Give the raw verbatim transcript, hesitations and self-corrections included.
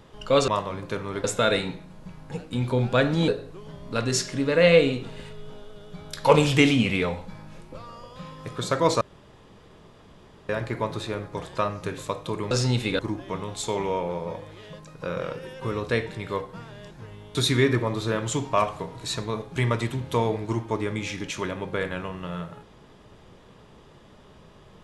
Cosa umano all'interno di stare in, in compagnia? La descriverei con il delirio. E questa cosa è anche quanto sia importante il fattore umano. Cosa significa? Gruppo, non solo eh, quello tecnico. Questo si vede quando saliamo sul palco, che siamo prima di tutto un gruppo di amici che ci vogliamo bene, non...